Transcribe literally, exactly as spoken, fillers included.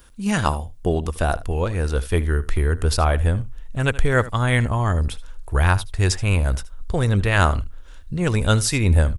"Yow!" bawled the fat boy as a figure appeared beside him, and a pair of iron arms grasped his hands, pulling him down, nearly unseating him.